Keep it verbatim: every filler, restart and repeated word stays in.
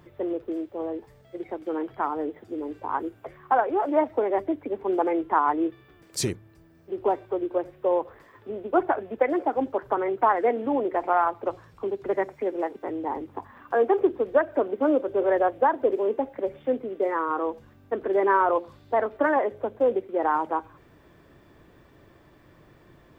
specialmente in del, del disagio mentale, dei disturbi mentali. Allora, io riesco le caratteristiche fondamentali sì. di questo, di questo di, di questa dipendenza comportamentale, ed è l'unica tra l'altro con tutte le caratteristiche della dipendenza. Allora, intanto il soggetto ha bisogno per giocare d'azzardo di quantità crescenti di denaro, sempre denaro, per ottenere la situazione desiderata.